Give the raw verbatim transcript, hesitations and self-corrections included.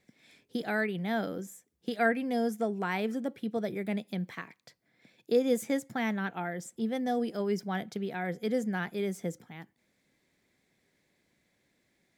He already knows. He already knows the lives of the people that you're going to impact. It is his plan, not ours. Even though we always want it to be ours, it is not. It is his plan.